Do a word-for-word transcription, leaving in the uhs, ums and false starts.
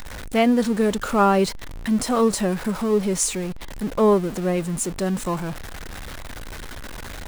Then little Gerda cried and told her her whole history and all that the ravens had done for her.